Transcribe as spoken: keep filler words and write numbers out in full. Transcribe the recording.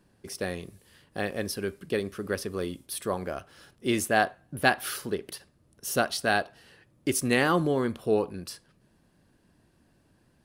sixteen and, and sort of getting progressively stronger, is that that flipped such that it's now more important